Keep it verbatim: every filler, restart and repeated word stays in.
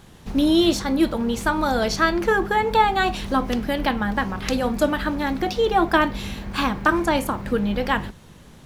นี่ฉันอยู่ตรงนี้เสมอฉันคือเพื่อนแกไงเราเป็นเพื่อนกันมาตั้งแต่มัธยมจนมาทำงานก็ที่เดียวกันแถมตั้งใจสอบทุนนี้ด้วยกัน